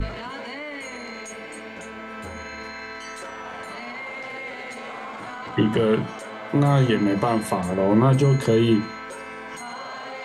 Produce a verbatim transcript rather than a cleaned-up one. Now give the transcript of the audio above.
一个，那也没办法咯，那就可以